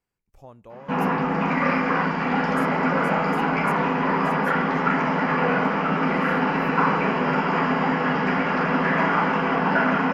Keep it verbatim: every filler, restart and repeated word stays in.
Pendant.